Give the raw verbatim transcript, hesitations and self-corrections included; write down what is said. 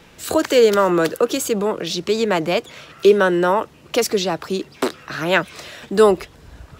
frotter les mains en mode ok c'est bon, j'ai payé ma dette et maintenant qu'est-ce que j'ai appris? Rien. Donc